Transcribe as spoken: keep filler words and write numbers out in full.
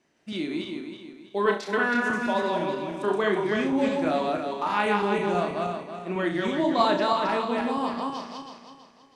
you, or return from following me, for where you will go, I will go, and where you will lodge, I will lodge.